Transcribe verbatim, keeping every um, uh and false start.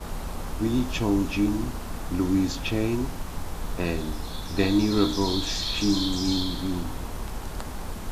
Wee Chong Jin, Louis Chen, and Venerable Shi Ming Yi.